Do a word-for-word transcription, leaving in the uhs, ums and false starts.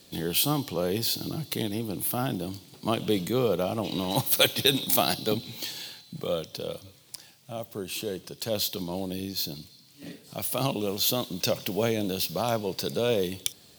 here someplace, and I can't even find them. Might be good. I don't know if I didn't find them. But uh, I appreciate the testimonies. And I found a little something tucked away in this Bible today